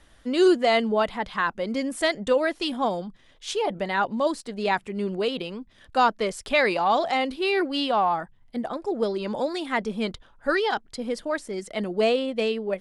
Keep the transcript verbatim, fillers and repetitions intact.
Knew then what had happened and sent Dorothy home. She had been out most of the afternoon waiting. Got this carryall, and here we are. And Uncle William only had to hint, "Hurry up," to his horses, and away they went.